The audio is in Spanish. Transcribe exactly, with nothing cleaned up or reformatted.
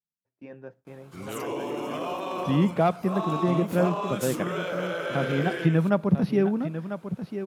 tiendas tienen no. Sí, cada tienda que uno tiene que entrar es pantalla de carga. O sea, si, una, si no es una puerta así de una, si no es una puerta así de